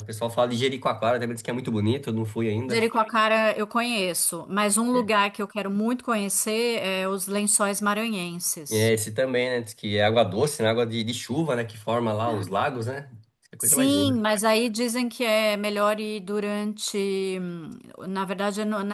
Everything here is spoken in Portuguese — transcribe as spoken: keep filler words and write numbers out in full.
O pessoal fala de Jericoacoara, também diz que é muito bonito, eu não fui ainda. Jericoacoara eu conheço, mas um lugar que eu quero muito conhecer é os Lençóis É, Maranhenses. esse também, né? Diz que é água doce, né? Água de, de chuva, né? Que forma lá os lagos, né? É coisa mais Sim, linda. mas aí dizem que é melhor ir durante, hum, na verdade, é no-